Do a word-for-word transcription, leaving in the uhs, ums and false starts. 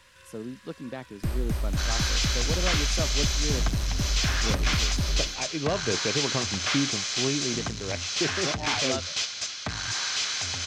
So looking back, it was a really fun process. So what about yourself? What's your I love this. I think we're coming from two completely different directions. Yeah, I love it.